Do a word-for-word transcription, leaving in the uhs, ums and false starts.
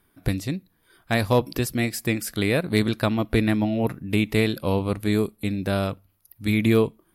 engine. I hope this makes things clear. We will come up in a more detailed overview in the video